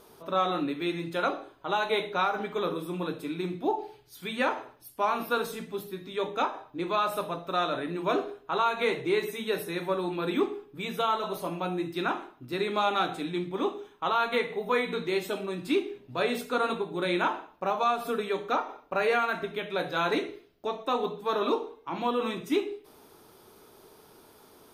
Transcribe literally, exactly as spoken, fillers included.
పత్రాలను నివేదించడం, అలాగే కార్మికుల రుజుముల చెల్లింపు, స్వీయ స్పాన్సర్షిప్ స్థితి యొక్క నివాస పత్రాల రెన్యువల్, అలాగే దేశీయ సేవలు మరియు వీసాలకు సంబంధించిన జరిమానా చెల్లింపులు, అలాగే కువైట్ దేశం నుంచి బహిష్కరణకు గురైన ప్రవాసుడి యొక్క ప్రయాణ టికెట్ల జారీ, కొత్త ఉత్తర్వులు అమలు నుంచి